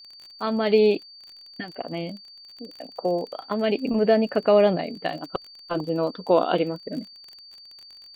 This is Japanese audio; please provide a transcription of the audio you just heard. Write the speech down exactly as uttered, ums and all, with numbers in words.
あんまり、なんかね、こう、あんまり無駄に関わらないみたいな感じのとこはありますよね。